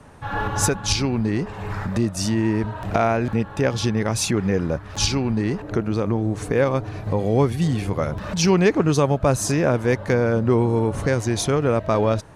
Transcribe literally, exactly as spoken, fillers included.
Cette journée dédiée à l'intergénérationnel, journée que nous allons vous faire revivre, journée que nous avons passée avec nos frères et sœurs de la paroisse